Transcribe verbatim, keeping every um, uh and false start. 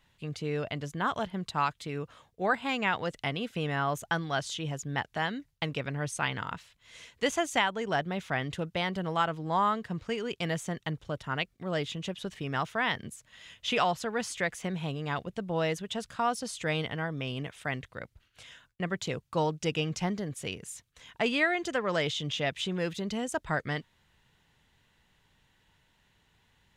to and does not let him talk to or hang out with any females unless she has met them and given her sign-off. This has sadly led my friend to abandon a lot of long, completely innocent and platonic relationships with female friends. She also restricts him hanging out with the boys, which has caused a strain in our main friend group. Number two, gold-digging tendencies. A year into the relationship, she moved into his apartment